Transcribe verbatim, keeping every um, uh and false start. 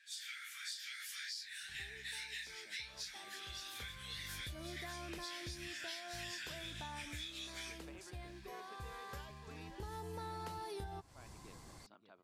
走到哪里都会把你们牵挂，妈妈有。